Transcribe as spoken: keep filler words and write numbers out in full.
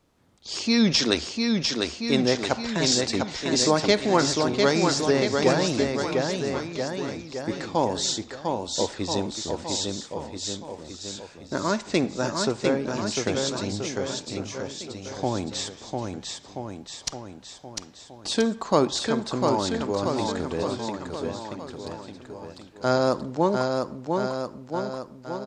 hugely, hugely, hugely in their capacity. In their capacity. It's like everyone has like to raise their game, their game, game, because, because of his influence. Of his influence. Now, I think that's a very interesting, interesting, interesting point. Point. Point. Point. Point. Two quotes come to mind when I think of it. Uh, one. Uh, one. Uh, one. Uh, one.